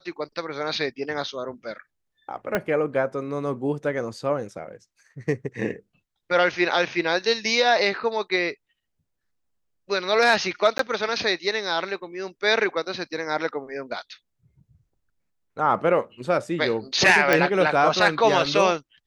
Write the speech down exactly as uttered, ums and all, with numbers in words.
y cuántas personas se detienen a sudar un perro. Ah, pero es que a los gatos no nos gusta que nos soben, ¿sabes? Pero al fin, al final del día es como que, bueno, no lo es así. ¿Cuántas personas se detienen a darle comida a un perro y cuántas se detienen a darle comida a un gato? Ah, pero, o sea, sí, Pues, yo, o porque sea, te dije la- que lo las estaba cosas como planteando. son.